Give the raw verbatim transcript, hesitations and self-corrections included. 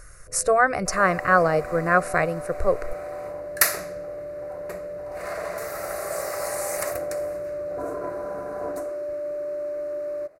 Storm and Time allied were now fighting for Pope.